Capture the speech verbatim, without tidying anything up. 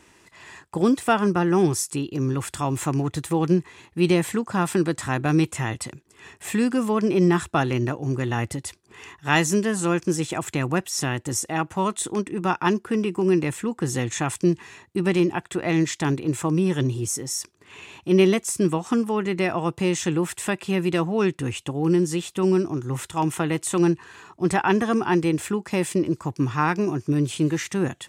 Grund waren Ballons, die im Luftraum vermutet wurden, wie der Flughafenbetreiber mitteilte. Flüge wurden in Nachbarländer umgeleitet. Reisende sollten sich auf der Website des Airports und über Ankündigungen der Fluggesellschaften über den aktuellen Stand informieren, hieß es. In den letzten Wochen wurde der europäische Luftverkehr wiederholt durch Drohnensichtungen und Luftraumverletzungen, unter anderem an den Flughäfen in Kopenhagen und München, gestört.